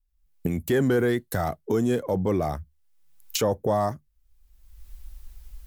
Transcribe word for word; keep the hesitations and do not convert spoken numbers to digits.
nke mere ka onye ọbụla chọkwa